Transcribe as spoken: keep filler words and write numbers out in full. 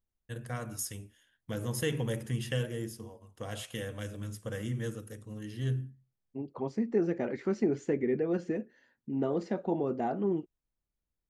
mercado, sim. Mas não sei como é que tu enxerga isso, Romulo. Tu acha que é mais ou menos por aí mesmo a tecnologia? Hum, Com certeza, cara. Tipo assim, o segredo é você não se acomodar num.